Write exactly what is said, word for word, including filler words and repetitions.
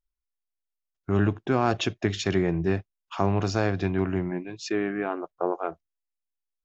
Өлүктү ачып текшергенде Халмырзаевдин өлүмүнүн себеби аныкталган.